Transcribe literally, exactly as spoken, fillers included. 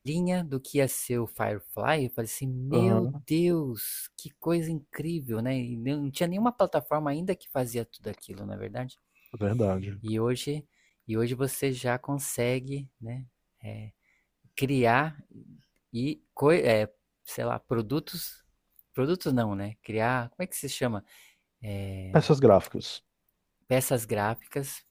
linha do que ia ser o Firefly, eu falei assim, meu Aham. Deus, que coisa incrível, né? E não tinha nenhuma plataforma ainda que fazia tudo aquilo, não é verdade? Verdade. E hoje, e hoje você já consegue, né, é, criar e, é, sei lá, produtos, produtos não, né? Criar, como é que se chama? É, peças gráficas. Peças gráficas